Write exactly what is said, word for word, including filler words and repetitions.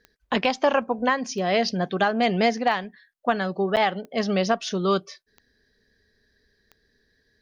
Aquesta repugnància és naturalment més gran quan el govern és més absolut.